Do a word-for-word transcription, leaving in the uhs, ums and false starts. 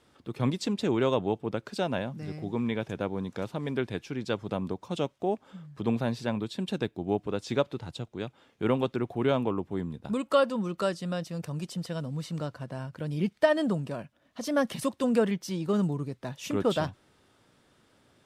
또 경기 침체 우려가 무엇보다 크잖아요. 네. 이제 고금리가 되다 보니까 서민들 대출이자 부담도 커졌고 음. 부동산 시장도 침체됐고 무엇보다 지갑도 다쳤고요. 이런 것들을 고려한 걸로 보입니다. 물가도 물가지만 지금 경기 침체가 너무 심각하다. 그러니 일단은 동결. 하지만 계속 동결일지 이거는 모르겠다. 쉼표다. 그렇죠.